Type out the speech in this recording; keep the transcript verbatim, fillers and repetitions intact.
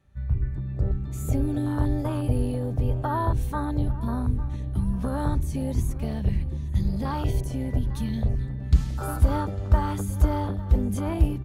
Sooner or later you'll be off on your own, a world to discover, a life to begin. Step by step and day